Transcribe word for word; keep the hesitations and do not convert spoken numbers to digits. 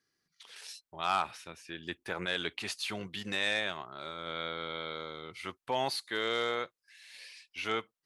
Ah, ça c'est l'éternelle question binaire. Heu, je pense que je